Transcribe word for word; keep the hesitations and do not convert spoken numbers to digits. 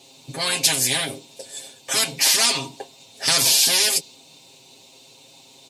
point of view, could Trump have saved